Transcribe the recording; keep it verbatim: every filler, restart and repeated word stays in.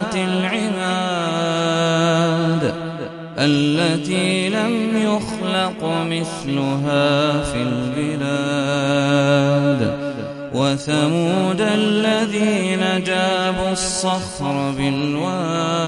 العماد التي لم يخلق مثلها في البلاد وثمود الذين جابوا الصخر بالواد